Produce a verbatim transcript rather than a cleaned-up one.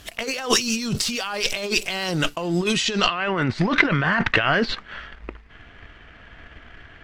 A L E U T I A N, Aleutian Islands. Look at a map, guys.